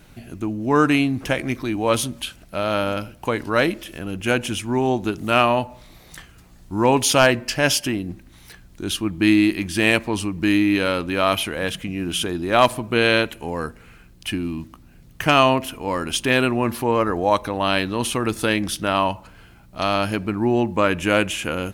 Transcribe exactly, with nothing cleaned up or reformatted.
The wording technically wasn't uh, quite right, and a judge has ruled that now roadside testing, this would be, examples would be uh, the officer asking you to say the alphabet or to count or to stand on one foot or walk a line. Those sort of things now uh, have been ruled by a judge uh,